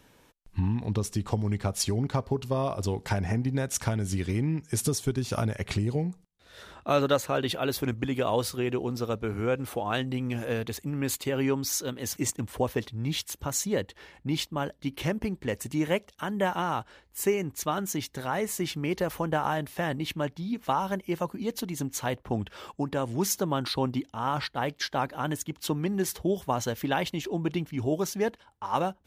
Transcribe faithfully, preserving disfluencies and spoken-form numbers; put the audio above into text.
Hm, und dass die Kommunikation kaputt war, also kein Handynetz, keine Sirenen. Ist das für dich eine Erklärung? Also das halte ich alles für eine billige Ausrede unserer Behörden, vor allen Dingen äh, des Innenministeriums. Ähm, es ist im Vorfeld nichts passiert. Nicht mal die Campingplätze direkt an der A, zehn, zwanzig, dreißig Meter von der A entfernt, nicht mal die waren evakuiert zu diesem Zeitpunkt. Und da wusste man schon, die A steigt stark an, es gibt zumindest Hochwasser. Vielleicht nicht unbedingt, wie hoch es wird, aber